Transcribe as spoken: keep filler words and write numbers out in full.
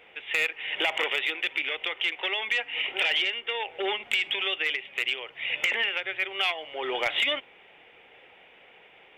Ser la profesión de piloto aquí en Colombia, trayendo un título del exterior. Es necesario hacer una homologación